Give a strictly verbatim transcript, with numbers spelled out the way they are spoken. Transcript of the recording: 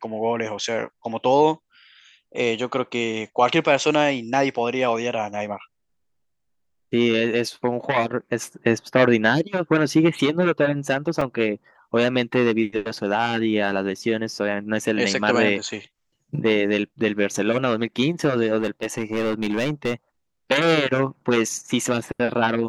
como goles, o sea, como todo, eh, yo creo que cualquier persona y nadie podría odiar a Neymar. Sí, es, es- fue un jugador es- extraordinario. Bueno, sigue siendo todavía en Santos, aunque obviamente debido a su edad y a las lesiones, obviamente no es el Neymar Exactamente, de, sí. de- del, del Barcelona dos mil quince o, de- o del P S G dos mil veinte, pero pues sí se va a hacer raro